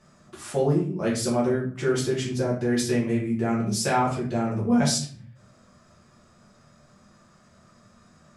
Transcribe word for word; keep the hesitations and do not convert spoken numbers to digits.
fully, like some other jurisdictions out there, say maybe down to the south or down to the west.